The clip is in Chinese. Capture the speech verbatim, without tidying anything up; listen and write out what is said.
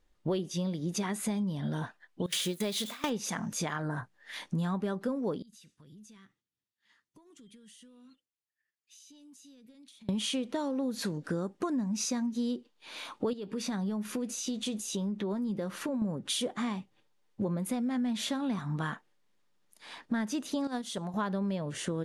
我已经离家三年了，我实在是太想家了，你要不要跟我一起回家？”公主就说：“仙界跟尘世道路阻隔，不能相依，我也不想用夫妻之情夺你的父母之爱，我们再慢慢商量吧。”玛姬听了，什么话都没有说，